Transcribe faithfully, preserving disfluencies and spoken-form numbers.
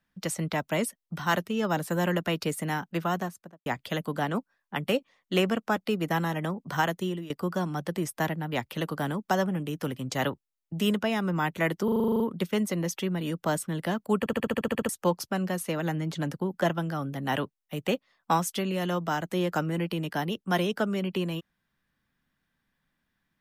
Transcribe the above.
Just enterprise భారతీయ వలసదారులపై చేసిన వివాదాస్పద వ్యాఖ్యలకు గాను, అంటే లేబర్ పార్టీ విధానాలను భారతీయులు ఎక్కువగా మద్దతు ఇస్తారన్న వ్యాఖ్యలకు గాను పదవి నుండి తొలగించారు. దీనిపై ఆమె మాట్లాడుతూ డిఫెన్స్ ఇండస్ట్రీ మరియు పర్సనల్ గా కూటు స్పోక్స్మన్ గా సేవలందించినందుకు గర్వంగా ఉందన్నారు. అయితే ఆస్ట్రేలియాలో భారతీయ కమ్యూనిటీని కానీ మరే కమ్యూనిటీని